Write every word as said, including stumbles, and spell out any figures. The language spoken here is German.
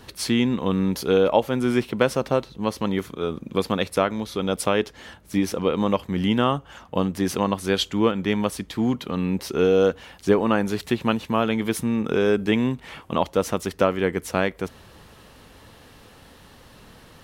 ziehen und äh, auch wenn sie sich gebessert hat, was man ihr, äh, was man echt sagen muss so in der Zeit, sie ist aber immer noch Melina und sie ist immer noch sehr stur in dem, was sie tut und äh, sehr uneinsichtig manchmal in gewissen äh, Dingen und auch das hat sich da wieder gezeigt, dass